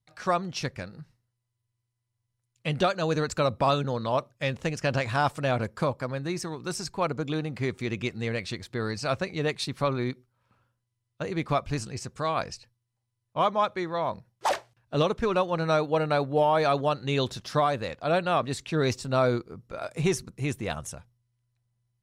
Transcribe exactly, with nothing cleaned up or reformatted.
crumb chicken and don't know whether it's got a bone or not and think it's going to take half an hour to cook. I mean, these are this is quite a big learning curve for you to get in there and actually experience. I think you'd actually probably, I think you'd be quite pleasantly surprised. I might be wrong. A lot of people don't want to know want to know why I want Neil to try that. I don't know. I'm just curious to know. Here's here's the answer.